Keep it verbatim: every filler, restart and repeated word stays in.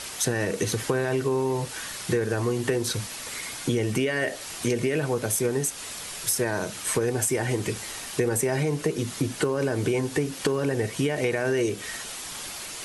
O sea, eso fue algo de verdad muy intenso. Y el día, y el día de las votaciones, o sea, fue demasiada gente, demasiada gente y, y todo el ambiente y toda la energía era de,